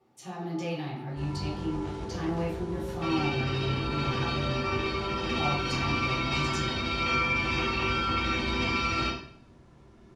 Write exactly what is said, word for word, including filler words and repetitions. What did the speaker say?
Time in a day night, are you taking time away from your phone? Are you, you know, having all the time?